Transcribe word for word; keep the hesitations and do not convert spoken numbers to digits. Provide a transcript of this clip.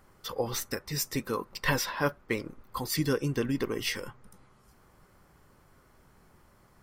or statistical tests have been considered in the literature.